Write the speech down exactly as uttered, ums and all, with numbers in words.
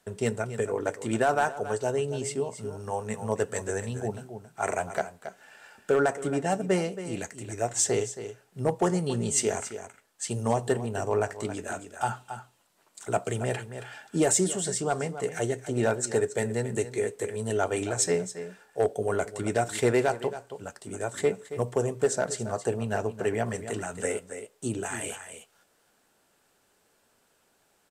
entiendan, pero la actividad A, como es la de inicio, no, no depende de ninguna, arranca. Pero la actividad B y la actividad C no pueden iniciar si no ha terminado la actividad A, la primera. Y así sucesivamente. Hay actividades que dependen de que termine la B y la C, o como la actividad G de gato, la actividad G no puede empezar si no ha terminado previamente la D y la E.